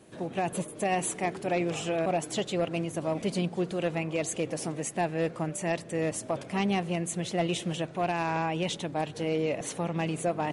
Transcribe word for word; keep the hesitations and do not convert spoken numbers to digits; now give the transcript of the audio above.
Współpracy z C S K A, która już po raz trzeci organizował Tydzień Kultury Węgierskiej. To są wystawy, koncerty, spotkania, więc myśleliśmy, że pora jeszcze bardziej sformalizować